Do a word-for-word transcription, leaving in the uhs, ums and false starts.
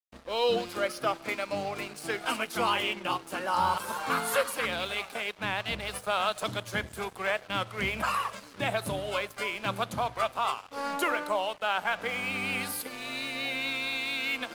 All dressed up in a morning suit, and we're trying not to laugh. Since the early caveman in his fur took a trip to Gretna Green, there has always been a photographer to record the happy scene.